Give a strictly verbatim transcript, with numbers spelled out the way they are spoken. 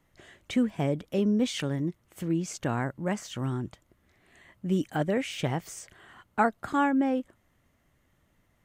to head a Michelin three-star restaurant. The other chefs are Carme